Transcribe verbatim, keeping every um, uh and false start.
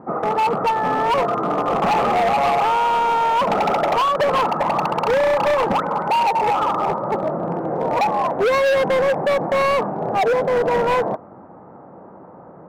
いやいや楽しかった。ありがとうございます。